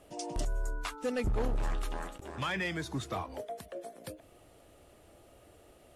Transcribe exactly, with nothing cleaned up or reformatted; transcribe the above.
Then I go. My name is Gustavo.